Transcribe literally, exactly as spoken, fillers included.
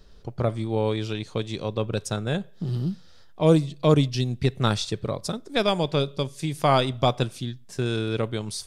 poprawiło, jeżeli chodzi o dobre ceny. Mhm. Origin piętnaście procent. Wiadomo, to, to FIFA i Battlefield robią